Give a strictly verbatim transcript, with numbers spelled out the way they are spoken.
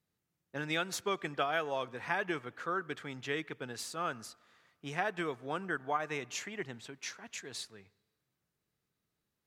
And in the unspoken dialogue that had to have occurred between Jacob and his sons, he had to have wondered why they had treated him so treacherously.